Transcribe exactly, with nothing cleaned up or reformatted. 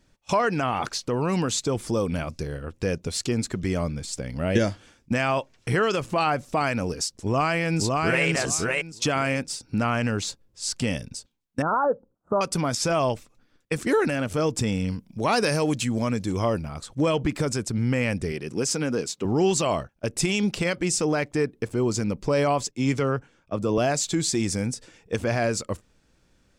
Hard Knocks, the rumor's still floating out there that the Skins could be on this thing, right? Yeah. Now, here are the five finalists. Lions, Lions, Raiders, Raiders, Giants, Niners, Skins. Now, I thought to myself, if you're an N F L team, why the hell would you want to do Hard Knocks? Well, because it's mandated. Listen to this. The rules are a team can't be selected if it was in the playoffs either of the last two seasons, if it has a